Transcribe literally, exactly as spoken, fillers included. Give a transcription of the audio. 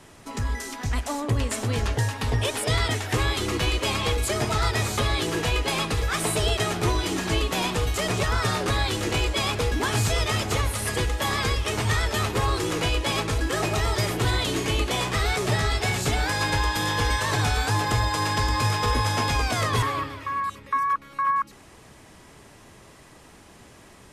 I always will. It's not a crime, baby, to wanna shine, baby. I see no point, baby, to draw a line, baby. Why should I justify if I'm not wrong, baby? The world is mine, baby. I'm gonna shine.